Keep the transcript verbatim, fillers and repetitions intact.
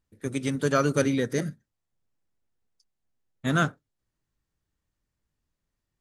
क्योंकि जिन तो जादू कर ही लेते हैं, है ना।